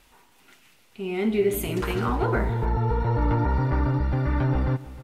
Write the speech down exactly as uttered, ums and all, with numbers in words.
And do the same thing all over.